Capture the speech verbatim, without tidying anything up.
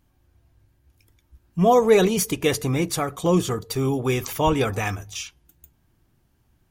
More realistic estimates are closer to with foliar damage.